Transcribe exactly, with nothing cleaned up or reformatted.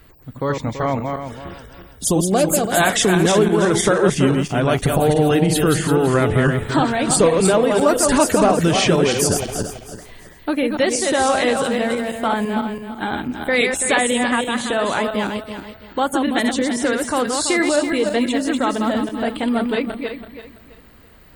Of course, no problem. So let's actually, Nellie, we're going to start with you. I like to follow the ladies' first rule around here. All right. So, Nellie, let's talk about the show itself. Okay, this show is a very fun, um, very exciting, happy show, I think. Lots of adventures. So it's called Sherwood, The Adventures of Robin Hood by Ken Ludwig.